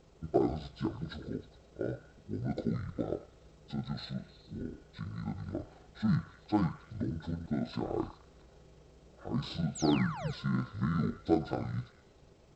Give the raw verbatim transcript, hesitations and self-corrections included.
一百二十讲的时候啊，我们的口语吧，这就是我经历的地方。所以在农村的小孩，还是在一些没有战场